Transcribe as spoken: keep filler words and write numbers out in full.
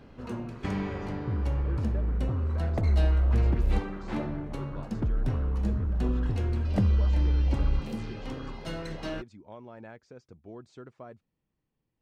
Gives you online access to board certified